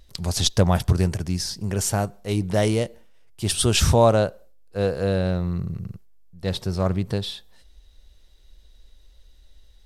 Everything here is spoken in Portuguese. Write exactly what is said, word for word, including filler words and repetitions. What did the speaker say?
vocês estão mais por dentro disso. Engraçado a ideia que as pessoas fora uh, uh, destas órbitas